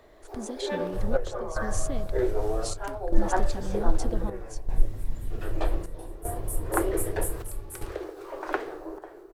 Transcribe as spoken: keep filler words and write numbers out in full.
Possession to which this was said struck Mister Challoner to the heart.